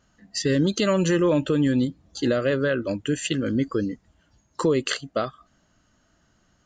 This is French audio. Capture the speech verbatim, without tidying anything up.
C'est Michelangelo Antonioni qui la révèle dans deux films méconnus, coécrits par.